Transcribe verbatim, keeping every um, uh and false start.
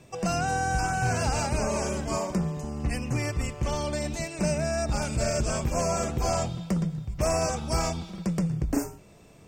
And we'll be falling in love under the boardwalk. Boardwalk.